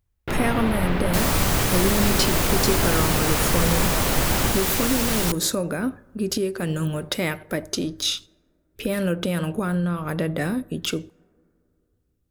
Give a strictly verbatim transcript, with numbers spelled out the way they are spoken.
Peko me adek kilwongo ni gitye ka romo lupwonye. Lupwonye me i busoga gitye ka nongo tek pa tic pien lutino kwan nok adada i cuk.